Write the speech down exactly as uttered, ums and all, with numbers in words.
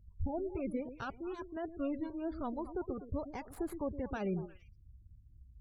Home পেজে আপনি আপনার প্রয়োজনীয় সমস্ত তথ্য অ্যাক্সেস করতে পারেন।